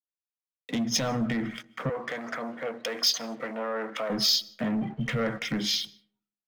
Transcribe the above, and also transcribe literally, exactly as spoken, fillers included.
Exam Diff Pro can compare text and binary files and directories.